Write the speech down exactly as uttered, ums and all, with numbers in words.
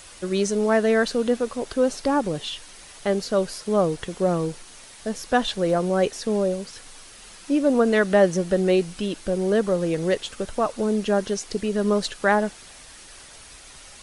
the reason why they are so difficult to establish, and so slow to grow, especially on light soils, even when their beds have been made deep and liberally enriched with what one judges to be the most gratif-